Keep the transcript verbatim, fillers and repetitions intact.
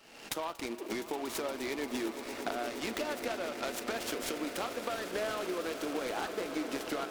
Talking before we started the interview, uh, you guys got a, a special, so we talk about it now, you want it to wait. I think you just drop